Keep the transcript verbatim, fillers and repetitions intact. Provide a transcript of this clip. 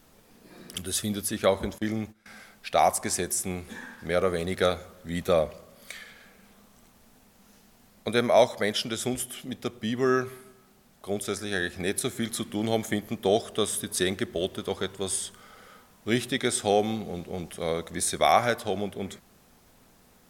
Und das findet sich auch in vielen Staatsgesetzen mehr oder weniger wieder. Und eben auch Menschen, die sonst mit der Bibel grundsätzlich eigentlich nicht so viel zu tun haben, finden doch, dass die zehn Gebote doch etwas Richtiges haben und, und äh, gewisse Wahrheit haben und, und